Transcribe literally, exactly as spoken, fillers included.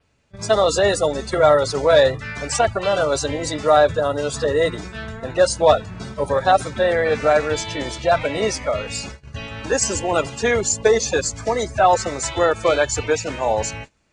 San Jose is only two hours away, and Sacramento is an easy drive down Interstate eighty. And guess what? Over half of Bay Area drivers choose Japanese cars. This is one of two spacious twenty thousand square foot exhibition halls